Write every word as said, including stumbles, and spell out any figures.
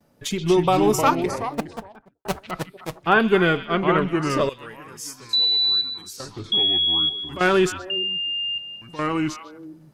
cheap little bottle of sake. I'm gonna, I'm gonna, I'm gonna celebrate this. Celebrate this. Finally, finally.